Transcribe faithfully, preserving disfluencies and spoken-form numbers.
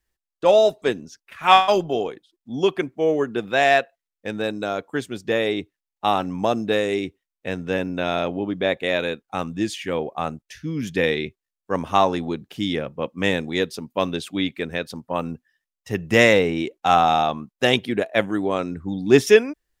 Dolphins, Cowboys. Looking forward to that. And then uh, Christmas Day on Monday. And then uh, we'll be back at it on this show on Tuesday from Hollywood Kia. But, man, we had some fun this week and had some fun today. Um, thank you to everyone who listened.